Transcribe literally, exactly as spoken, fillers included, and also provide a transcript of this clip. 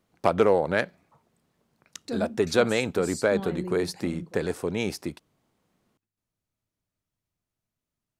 padrone, l'atteggiamento, ripeto, di questi telefonisti